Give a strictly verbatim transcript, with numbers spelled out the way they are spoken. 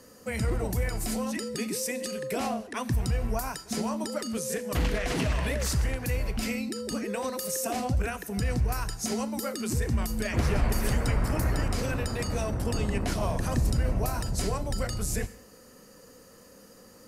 Ain't heard of where I'm from, niggas send you to God. I'm from N Y, so I'ma represent my backyard. Niggas screaming they the king, putting on a facade, but I'm from N Y, so I'ma represent my backyard. If you ain't pulling your gun, nigga, I'm pulling your car. I'm from N Y, so I'ma represent